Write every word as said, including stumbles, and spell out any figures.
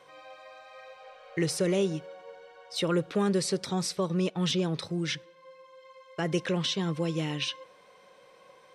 Le soleil, sur le point de se transformer en géante rouge, va déclencher un voyage.